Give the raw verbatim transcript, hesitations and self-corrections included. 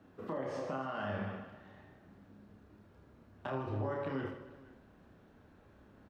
The first time I was working with